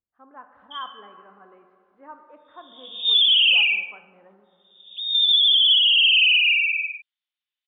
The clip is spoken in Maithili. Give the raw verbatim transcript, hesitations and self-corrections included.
हमरा खराब लागि रहल अछि जे हम एखन धरि पोथी किएक नहि पढ़ने रही।